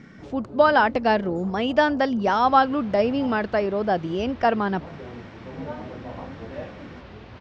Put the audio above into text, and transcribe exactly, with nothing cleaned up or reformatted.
Football ಆಟಗಾರರು ಮೈದಾನದಲ್ಲಿ ಯಾವಾಗ್ಲೂ ಡೈವಿಂಗ್ ಮಾಡ್ತಾ ಇರೋದು ಅದೇನ್ ಕರ್ಮನಪ್ಪ.